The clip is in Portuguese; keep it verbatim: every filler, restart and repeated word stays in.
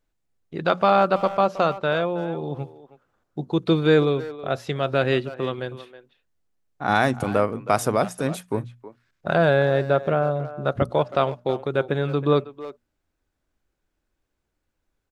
E dá pra, dá pra passar até o, o cotovelo acima da rede, pelo menos. Ah, então dá, passa bastante, pô. É, aí dá pra, dá pra cortar um pouco, dependendo do bloco.